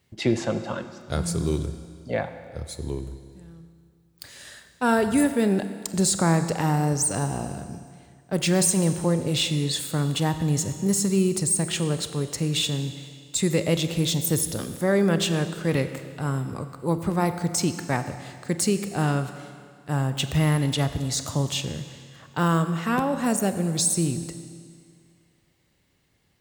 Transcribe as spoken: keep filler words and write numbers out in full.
too sometimes. Absolutely. Yeah. Absolutely. Yeah. Uh, you have been described as uh, addressing important issues from Japanese ethnicity to sexual exploitation to the education system. Very much a critic, um, or, or provide critique, rather, critique of uh, Japan and Japanese culture. Um, how has that been received?